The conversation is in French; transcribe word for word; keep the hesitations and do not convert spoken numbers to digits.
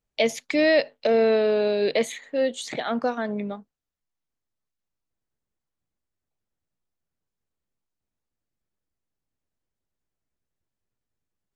Est-ce que, euh, est-ce que tu serais encore un humain?